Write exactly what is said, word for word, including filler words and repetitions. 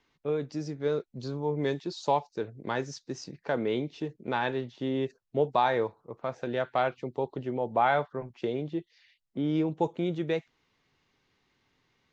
Hã, desenvel desenvolvimento de software, mais especificamente na área de mobile. Eu faço ali a parte um pouco de mobile, front-end e um pouquinho de back